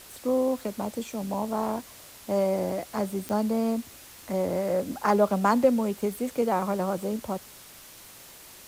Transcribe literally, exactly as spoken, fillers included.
رو خدمت شما و عزیزان علاقه‌مند به محیط زیست که در حال حاضر این پاد